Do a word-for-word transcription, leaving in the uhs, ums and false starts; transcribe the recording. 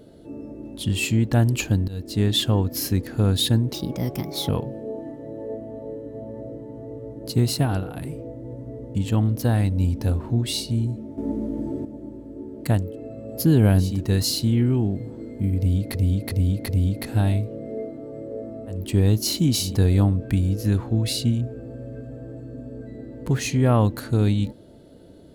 只需单纯的接受此刻身体的感受。接下来，集中在你的呼吸，感自然的吸入与离离离离开，感觉气息的用鼻子呼吸，不需要刻意